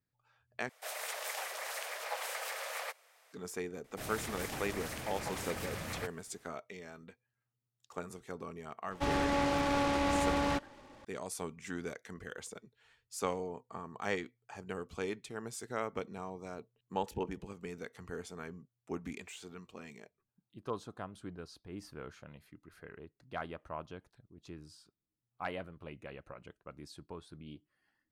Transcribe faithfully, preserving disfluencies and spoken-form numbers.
Ac gonna say that the person that I played with also said that Terra Mystica and Clans of Caledonia are very similar. They also drew that comparison. So um, I have never played Terra Mystica, but now that multiple people have made that comparison, I would be interested in playing it. It also comes with a space version, if you prefer it, Gaia Project, which is... I haven't played Gaia Project, but it's supposed to be